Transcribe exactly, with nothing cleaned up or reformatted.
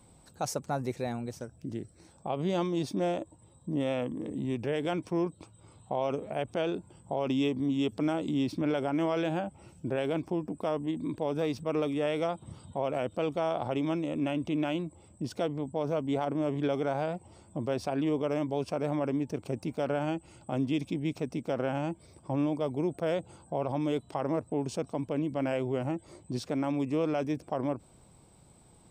का सपना दिख रहे होंगे सर। जी, अभी हम इसमें ये ड्रैगन फ्रूट और एप्पल और ये ये अपना ये इसमें लगाने वाले हैं। ड्रैगन फ्रूट का भी पौधा इस पर लग जाएगा और एप्पल का हरिमन नाइन्टी नाइन इसका भी पौधा बिहार में अभी लग रहा है। वैशाली वगैरह में बहुत सारे हमारे मित्र खेती कर रहे हैं, अंजीर की भी खेती कर रहे हैं। हम लोगों का ग्रुप है और हम एक फार्मर प्रोड्यूसर कंपनी बनाए हुए हैं जिसका नाम उज्ज्वल आदित्य फार्मर